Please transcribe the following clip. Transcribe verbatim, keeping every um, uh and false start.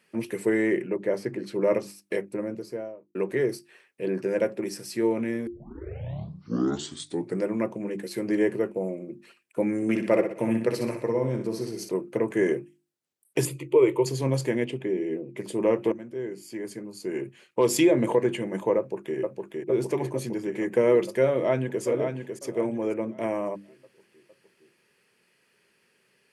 Digamos que fue lo que hace que el celular s- actualmente sea lo que es, el tener actualizaciones, pues, esto, tener una comunicación directa con, con mil, para- con mil personas, perdón. Entonces, esto, creo que este tipo de cosas son las que han hecho que, que el celular actualmente siga haciéndose, o siga, mejor dicho, en mejora, porque, porque estamos conscientes de que cada, vers- cada año que sale, saca un modelo, ah,